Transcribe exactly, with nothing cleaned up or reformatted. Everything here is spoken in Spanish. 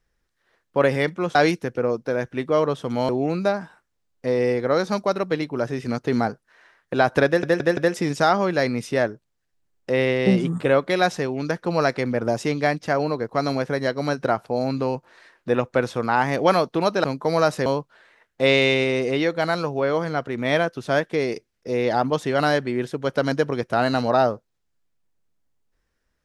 Por ejemplo, la viste, pero te la explico a grosso modo. Segunda, eh, creo que son cuatro películas, sí, si no estoy mal. Las tres del, del, del, del Sin Sajo y la inicial. Eh, y Ujú. creo que la segunda es como la que en verdad sí engancha a uno, que es cuando muestran ya como el trasfondo de los personajes. Bueno, tú no te la son como la segunda. Eh, ellos ganan los juegos en la primera. Tú sabes que eh, ambos se iban a desvivir supuestamente porque estaban enamorados.